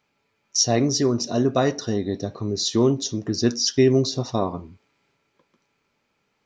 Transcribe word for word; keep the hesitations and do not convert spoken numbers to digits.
Zeigen Sie uns alle Beiträge der Kommission zum Gesetzgebungsverfahren.